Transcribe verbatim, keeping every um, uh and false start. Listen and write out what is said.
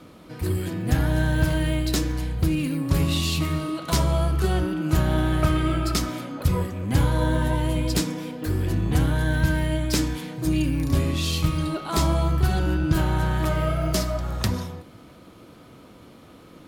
Good night, we wish you all good night. Good night, good night, we wish you all good night.